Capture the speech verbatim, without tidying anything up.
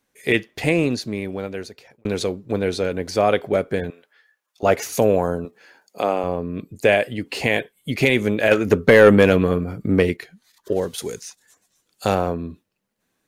it pains me when there's a when there's a when there's an exotic weapon like Thorn um, that you can't you can't even at the bare minimum make orbs with. Um,